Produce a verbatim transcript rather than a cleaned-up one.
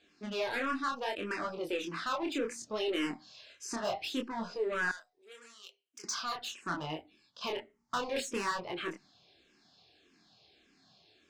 Yeah, I don't have that in my organization. How would you explain it so that people who are really detached from it can understand and have